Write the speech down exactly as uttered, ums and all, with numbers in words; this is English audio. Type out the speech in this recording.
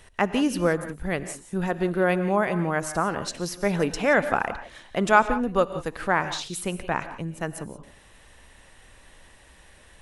At these words, the prince, who had been growing more and more astonished, was fairly terrified, and dropping the book with a crash, he sank back insensible.